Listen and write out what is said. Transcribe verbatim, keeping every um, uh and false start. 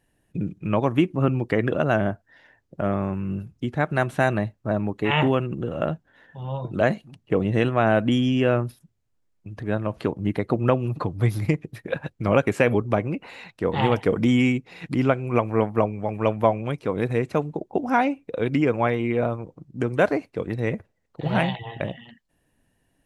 Nó còn vi ai pi hơn một cái nữa là um, đi tháp Nam San này, và một cái À. tour nữa Ồ. đấy, kiểu như thế mà đi ờ, thực ra nó kiểu như cái công nông của mình ấy. Nó là cái xe bốn bánh ấy. Kiểu nhưng mà À. kiểu đi đi lăng lòng lòng vòng vòng lòng vòng ấy, kiểu như thế trông cũng cũng hay. Ờ, đi ở ngoài ờ, đường đất ấy, kiểu như thế cũng À. hay À. đấy.